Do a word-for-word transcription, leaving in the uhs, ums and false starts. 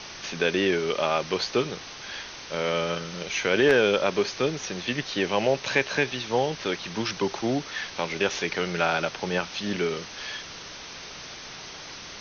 c'est d'aller euh, à Boston. Euh, je suis allé euh, à Boston, c'est une ville qui est vraiment très très vivante, euh, qui bouge beaucoup. Enfin, je veux dire, c'est quand même la, la première ville. Euh,